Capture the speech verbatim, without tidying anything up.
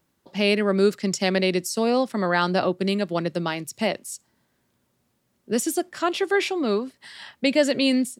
pay to remove contaminated soil from around the opening of one of the mine's pits. This is a controversial move because it means